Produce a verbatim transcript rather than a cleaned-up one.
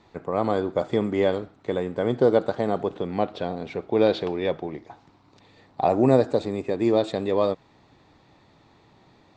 el programa de educación vial que el Ayuntamiento de Cartagena ha puesto en marcha en su Escuela de Seguridad Pública. Algunas de estas iniciativas se han llevado